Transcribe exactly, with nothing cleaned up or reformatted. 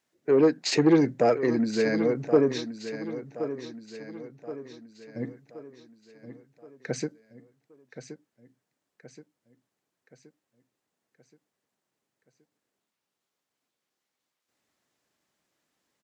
Öyle çevirirdik daha elimizde yani. Öyle öyle bir şey. Kaset kaset kaset kaset kaset kaset